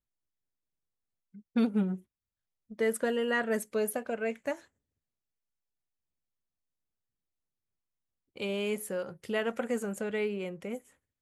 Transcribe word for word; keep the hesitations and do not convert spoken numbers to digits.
Ujú. Entonces, ¿cuál es la respuesta correcta? Eso, claro, porque son sobrevivientes.